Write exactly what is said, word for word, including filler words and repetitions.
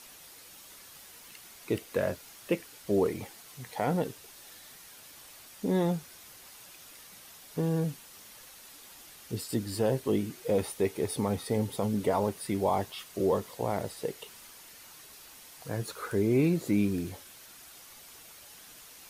Get that thick boy. Kind of. Yeah. Yeah. It's exactly as thick as my Samsung Galaxy Watch four Classic. That's crazy.